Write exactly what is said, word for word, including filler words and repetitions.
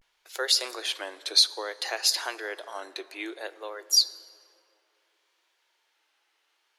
The first Englishman to score a Test hundred on debut at Lord's.